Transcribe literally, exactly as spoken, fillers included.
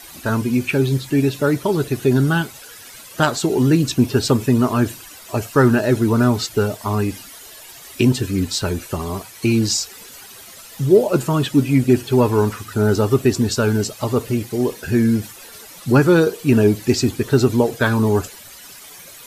down, but you've chosen to do this very positive thing, and that that sort of leads me to something that I've I've thrown at everyone else that I've interviewed so far, is what advice would you give to other entrepreneurs, other business owners, other people who, whether, you know, this is because of lockdown or